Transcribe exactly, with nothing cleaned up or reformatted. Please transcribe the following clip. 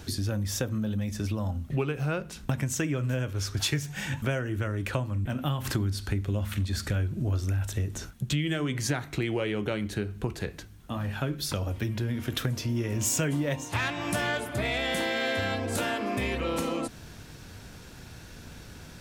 This is only seven millimetres long. Will it hurt? I can see you're nervous, which is very, very common. And afterwards, people often just go, was that it? Do you know exactly where you're going to put it? I hope so. I've been doing it for twenty years, so yes. And there's pins and needles.